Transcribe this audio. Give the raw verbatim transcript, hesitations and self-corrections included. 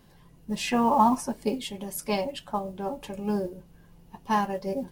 The show also featured a sketch called Doctor Lou, a parody of